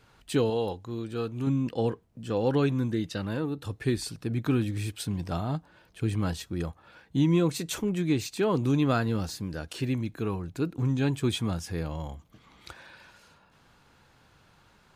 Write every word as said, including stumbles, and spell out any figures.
그 저 눈 얼, 저 얼어 있는 데 있잖아요. 덮여 있을 때 미끄러지기 쉽습니다. 조심하시고요. 이미영 씨 청주 계시죠? 눈이 많이 왔습니다. 길이 미끄러울 듯 운전 조심하세요.